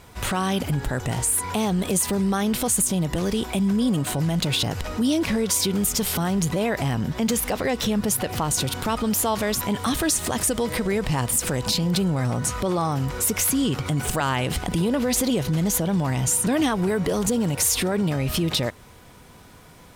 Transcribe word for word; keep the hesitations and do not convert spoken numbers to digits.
Pride and purpose. M is for mindful sustainability and meaningful mentorship. We encourage students to find their M and discover a campus that fosters problem solvers and offers flexible career paths for a changing world. Belong, succeed, and thrive at the University of Minnesota Morris. Learn how we're building an extraordinary future